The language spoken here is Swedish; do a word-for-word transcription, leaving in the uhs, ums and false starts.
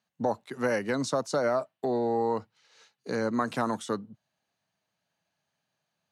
bakvägen så att säga. Och eh, man kan också